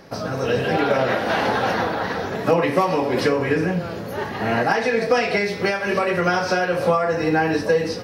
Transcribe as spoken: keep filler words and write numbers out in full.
Now that I think about it. Nobody from Okeechobee, is there? All right. I should explain in case we have anybody from outside of Florida, the United States.